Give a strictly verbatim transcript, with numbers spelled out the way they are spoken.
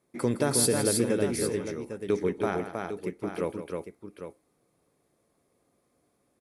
contasse nella vita del gioco, dopo il padre, che purtroppo